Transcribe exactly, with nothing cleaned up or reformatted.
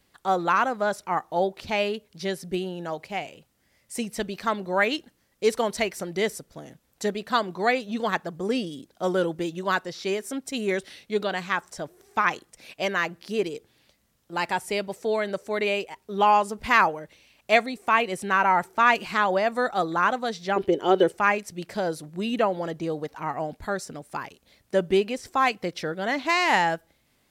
A lot of us are okay just being okay. See, to become great, it's going to take some discipline. To become great, you're going to have to bleed a little bit. You're going to have to shed some tears. You're going to have to fight. And I get it. Like I said before in the forty-eight laws of power, every fight is not our fight. However, a lot of us jump in other fights because we don't want to deal with our own personal fight. The biggest fight that you're going to have